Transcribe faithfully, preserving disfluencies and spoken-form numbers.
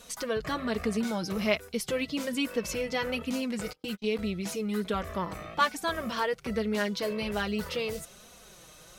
Festival का मरकजी मौजू है। इस स्टोरी की मजीद तफसील जानने के लिए विजिट कीजिए B B C news dot com. Pakistan और भारत के दरमियान चलने वाली ट्रेन